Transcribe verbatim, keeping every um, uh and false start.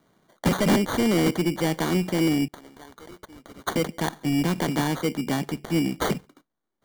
Questa selezione è utilizzata ampiamente negli algoritmi di ricerca in database di dati clinici.